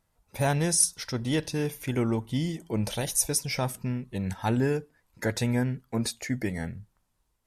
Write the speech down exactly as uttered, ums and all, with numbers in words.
Pernice studierte Philologie und Rechtswissenschaften in Halle, Göttingen und Tübingen.